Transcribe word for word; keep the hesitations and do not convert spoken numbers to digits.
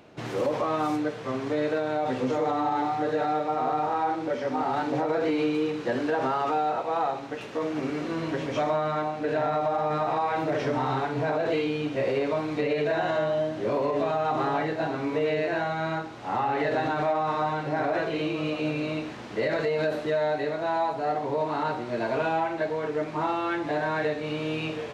योपां विश्वं वेद विश्ववान् प्रजावान् पशुमान् भवति चन्द्रमा वा अपां विश्वं विश्ववान् प्रजावान् पशुमान् भवति च एवं वेद योपामायतनं वेद आयतनवान् भवति देवदेवस्य देवता सार्वभौमा सिंहलकलाण्डकोटिब्रह्माण्डनायकी